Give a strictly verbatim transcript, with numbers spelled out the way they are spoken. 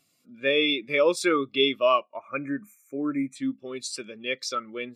They they also gave up one hundred forty-two points to the Knicks on Wednesday.